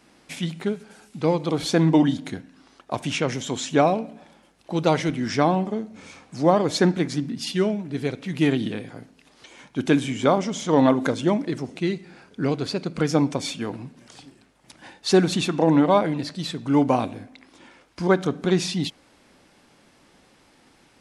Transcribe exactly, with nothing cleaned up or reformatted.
d'ordre symbolique, affichage social, codage du genre, voire simple exhibition des vertus guerrières. De tels usages seront à l'occasion évoqués lors de cette présentation. Celle-ci se bornera à une esquisse globale. Pour être précis